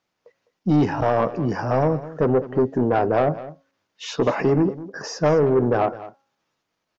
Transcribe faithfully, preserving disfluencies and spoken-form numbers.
Iha, iha, tamuqint n Nala, ccḍeḥ-im ass-a iwenneɛ.